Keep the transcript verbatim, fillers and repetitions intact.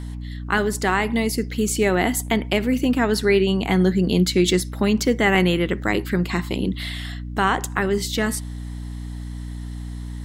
I was diagnosed with P C O S, and everything I was reading and looking into just pointed that I needed a break from caffeine. But I was just